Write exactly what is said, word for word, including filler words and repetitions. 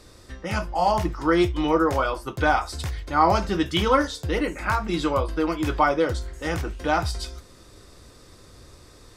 They have all the great motor oils, the best. Now I went to the dealers, they didn't have these oils. They want you to buy theirs. They have the best